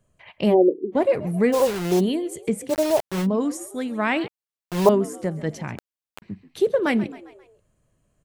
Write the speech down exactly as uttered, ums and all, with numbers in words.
And what it really means is getting it mostly right most of the time. Keep in mind